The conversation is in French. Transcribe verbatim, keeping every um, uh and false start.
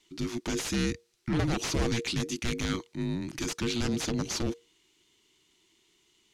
de vous passer le morceau avec Lady Gaga. Mmh, qu'est-ce que je l'aime ce morceau.